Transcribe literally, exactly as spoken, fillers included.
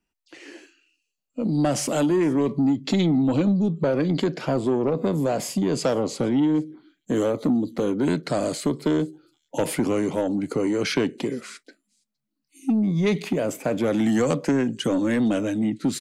مسئله رودنی کینگ مهم بود برای اینکه تظاهرات وسیع سراسری ایالات متحده توسط آفریقایی ها آمریکایی ها شکل گرفت. این یکی از تجلیات جامعه مدنی تو